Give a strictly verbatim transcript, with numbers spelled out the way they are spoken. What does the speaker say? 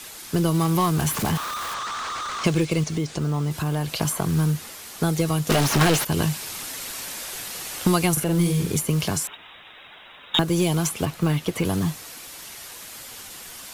med de man var mest med. Jag brukar inte byta med någon i parallellklassen, men Nadja var inte vem som helst heller. Hon var ganska ny i sin klass. Jag hade genast lagt märke till henne.